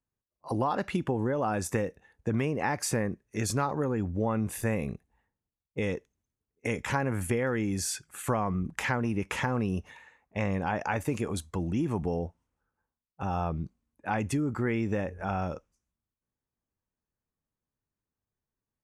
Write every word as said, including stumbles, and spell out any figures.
a lot of people realize that the main accent is not really one thing. It it kind of varies from county to county, and I, I think it was believable. Um, I do agree that uh,